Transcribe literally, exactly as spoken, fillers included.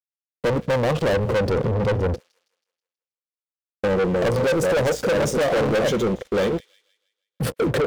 damit man nachladen konnte im Hintergrund. Ja, also das ist der Hauptcharakter von Ratchet und Clank.